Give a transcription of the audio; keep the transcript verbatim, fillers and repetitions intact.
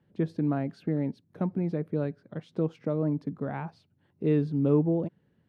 just in my experience, companies I feel like are still struggling to grasp is mobile.